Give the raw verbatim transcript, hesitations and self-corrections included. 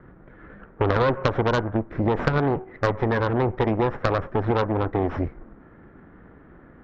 Una volta superati tutti gli esami è generalmente richiesta la stesura di una tesi.